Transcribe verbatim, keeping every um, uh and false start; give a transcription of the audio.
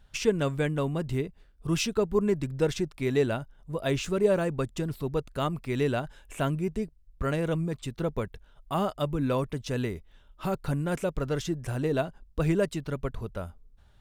एकोणीसशे नव्याण्णऊ मध्ये ऋषी कपूरने दिग्दर्शित केलेला व ऐश्वर्या राय बच्चन सोबत काम केलेला सांगीतिक प्रणयरम्य चित्रपट आ अब लौट चलें हा खन्नाचा प्रदर्शित झालेला पहिला चित्रपट होता.